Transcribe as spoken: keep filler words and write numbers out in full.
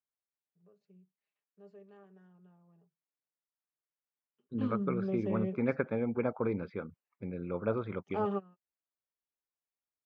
Vos sí. No soy nada, nada, nada bueno. En el otro No sí, bueno, sé. tiene que tener buena coordinación. En el- los brazos sí lo quiero. Ajá.